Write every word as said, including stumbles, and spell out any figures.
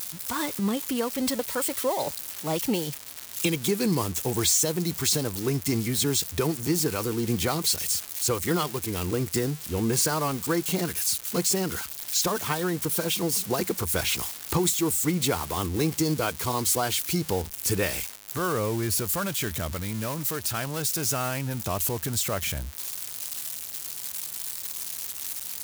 but might be open to the perfect role, like me. In a given month, over seventy percent of LinkedIn users don't visit other leading job sites. So if you're not looking on LinkedIn, you'll miss out on great candidates like Sandra. Start hiring professionals like a professional. Post your free job on linkedin dot com slash people today. Burrow is a furniture company known for timeless design and thoughtful construction.